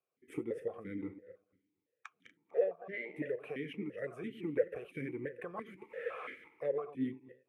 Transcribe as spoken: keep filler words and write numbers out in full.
für das Wochenende. Die Location an sich und der Pächter hätte mitgemacht, aber die